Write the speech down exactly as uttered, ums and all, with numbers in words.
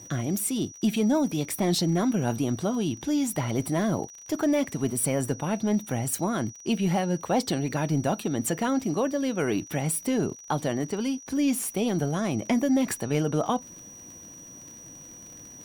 I M C. If you know the extension number of the employee, please dial it now. To connect with the sales department, press one. If you have a question regarding documents, accounting, or delivery, press two. Alternatively, please stay on the line and the next available option